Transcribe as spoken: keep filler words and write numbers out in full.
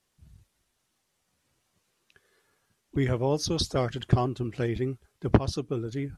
We have also started contemplating the possibility